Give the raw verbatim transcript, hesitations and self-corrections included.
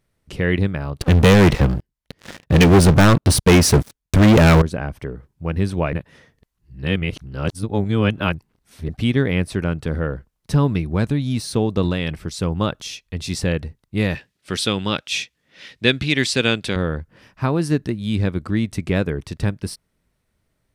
carried him out, and buried him. And it was about the space of three hours after, when his wife... Peter answered unto her, Tell me whether ye sold the land for so much. And she said, Yea, for so much. Then Peter said unto her, How is it that ye have agreed together to tempt the